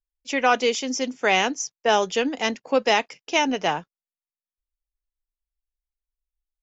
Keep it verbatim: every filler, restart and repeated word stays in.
Featured auditions in France, Belgium and Quebec, Canada.